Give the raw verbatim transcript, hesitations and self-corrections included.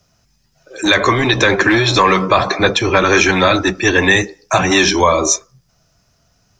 La commune est incluse dans le parc naturel régional des Pyrénées ariégeoises.